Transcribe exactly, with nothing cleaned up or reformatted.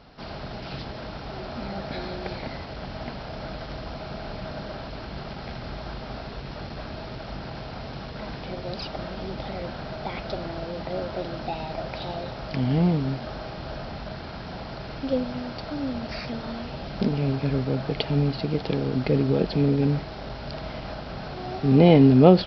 After this one, we put her back in the little bitty bed, okay? Mm. Give her a tummy massage. Yeah, you gotta rub their tummies to get their little gutty butts moving. And then the most